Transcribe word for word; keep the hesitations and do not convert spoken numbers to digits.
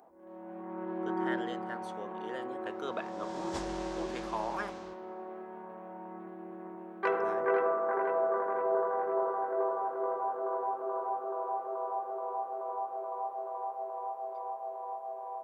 Từ thang lên thang xuống, ý là những cái cơ bản nó cũng, cũng thấy khó ấy.